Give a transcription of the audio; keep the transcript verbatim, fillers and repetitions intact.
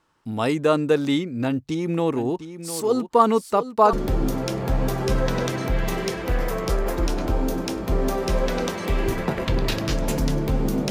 ಮೈದಾನ್ದಲ್ಲಿ ನನ್ ಟೀಮ್ನೋರು ಸ್ವಲ್ಪನೂ ತಪ್ಪಾಗ್